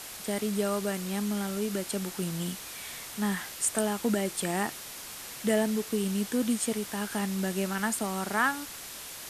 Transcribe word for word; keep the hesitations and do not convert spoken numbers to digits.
cari jawabannya melalui baca buku ini. Nah, setelah aku baca, dalam buku ini tuh diceritakan bagaimana seorang